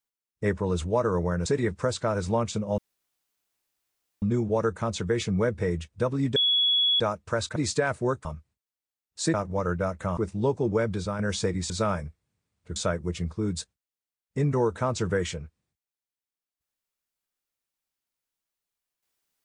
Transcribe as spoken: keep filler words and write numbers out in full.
April is Water Awareness. City of Prescott has launched an all-new water conservation webpage, w w w dot prescott staff work dot com. city dot water dot com with local web designer Sadie Design. The site which includes indoor conservation,